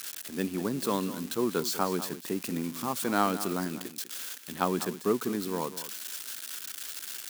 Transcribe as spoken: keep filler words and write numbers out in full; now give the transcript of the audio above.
And then he went on and told us how it had taken him half an hour to land it, and how it had broken his rod.